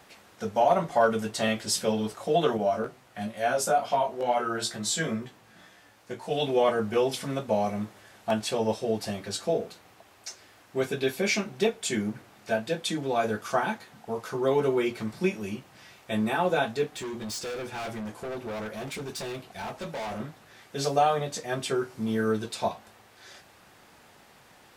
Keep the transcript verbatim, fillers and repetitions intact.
The bottom part of the tank is filled with colder water, and as that hot water is consumed, the cold water builds from the bottom until the whole tank is cold. With a deficient dip tube, that dip tube will either crack or corrode away completely, and now that dip tube, instead of having the cold water enter the tank at the bottom, is allowing it to enter nearer the top.